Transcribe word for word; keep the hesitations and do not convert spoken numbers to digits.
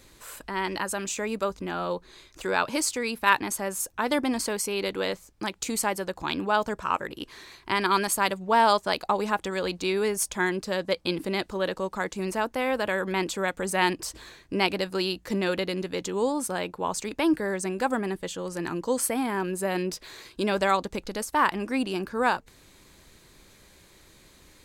And as I'm sure you both know, throughout history, fatness has either been associated with like two sides of the coin, wealth or poverty. And on the side of wealth, like all we have to really do is turn to the infinite political cartoons out there that are meant to represent negatively connoted individuals like Wall Street bankers and government officials and Uncle Sam's. And, you know, they're all depicted as fat and greedy and corrupt.